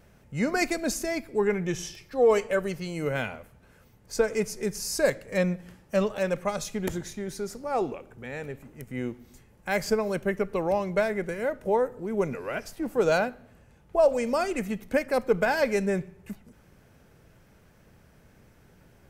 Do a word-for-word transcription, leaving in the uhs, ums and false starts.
You make a mistake, we're going to destroy everything you have. So it's it's sick. And and and the prosecutor's excuse is, well, look, man, if if you accidentally picked up the wrong bag at the airport, we wouldn't arrest you for that. Well, we might if you pick up the bag and then